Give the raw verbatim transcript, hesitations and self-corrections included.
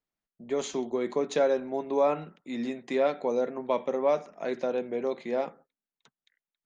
Josu Goikoetxearen munduan, ilintia, koaderno-paper bat, aitaren berokia...